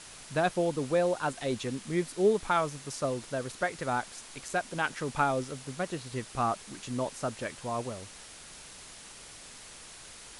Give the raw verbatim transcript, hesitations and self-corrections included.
Therefore, the will, as agent, moves all the powers of the soul to their respective acts, except the natural powers of the vegetative part, which are not subject to our will.